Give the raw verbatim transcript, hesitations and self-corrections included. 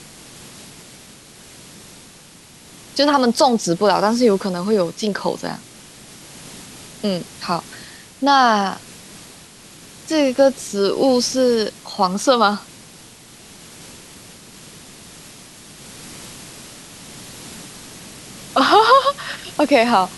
就是他们种植不了，但是有可能会有进口这样。嗯，好，那这个植物是黄色吗？OK， 好，